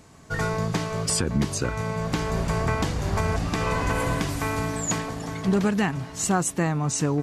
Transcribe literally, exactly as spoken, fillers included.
Sedmica. Dobar dan, sastajemo se u